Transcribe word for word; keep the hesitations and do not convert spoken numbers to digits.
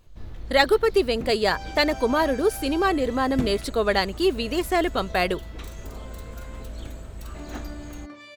రఘుపతి వెంకయ్య తన కుమారుడు సినిమా నిర్మాణం నేర్చుకోవడానికి విదేశాలు పంపాడు.